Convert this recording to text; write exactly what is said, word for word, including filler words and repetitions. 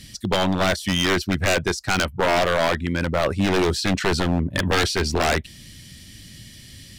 basketball in the last few years, we've had this kind of broader argument about heliocentrism versus like